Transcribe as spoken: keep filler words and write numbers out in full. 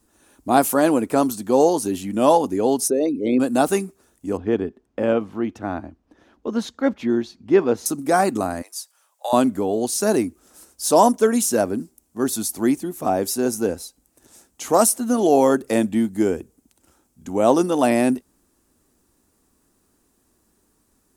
My friend, when it comes to goals, as you know, the old saying, aim at nothing, you'll hit it every time. Well, the scriptures give us some guidelines on goal setting. Psalm thirty-seven, verses three through five says this, trust in the Lord and do good. Dwell in the land